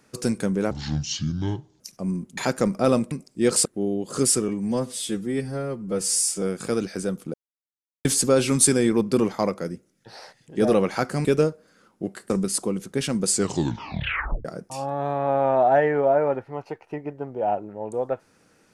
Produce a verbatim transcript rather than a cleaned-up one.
كان بيلعب جون سينا. أم حكم ألم يخسر وخسر الماتش بيها، بس خد الحزام في الآخر. نفسي بقى جون سينا يرد له الحركة دي، يضرب الحكم كده وكسر بالسكواليفيكيشن بس ياخد عادي. اه ايوه ايوه، ده في ماتشات كتير جدا بيبقى الموضوع ده